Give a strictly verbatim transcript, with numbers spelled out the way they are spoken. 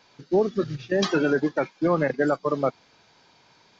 Il corso di Scienze dell'Educazione e della Formazione